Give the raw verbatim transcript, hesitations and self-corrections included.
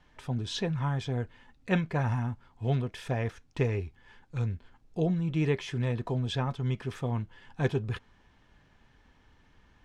van de Sennheiser M K H honderdvijf T, een omnidirectionele condensatormicrofoon uit het begin